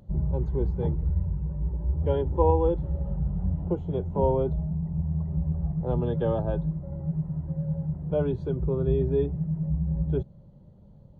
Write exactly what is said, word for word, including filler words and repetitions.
and twisting. Going forward, pushing it forward, and I'm going to go ahead. Very simple and easy. Just